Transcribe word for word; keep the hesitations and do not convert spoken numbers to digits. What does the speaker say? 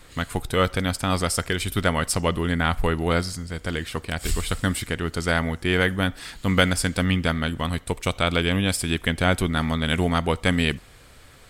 meg fog tölteni, aztán az lesz a kérdés, hogy tud-e majd szabadulni Nápolyból, ez, ez elég sok játékosnak nem sikerült az elmúlt években. De benne szerintem minden megvan, hogy top csatár legyen. Ugye ezt egyébként el tudnám mondani, Rómából Temé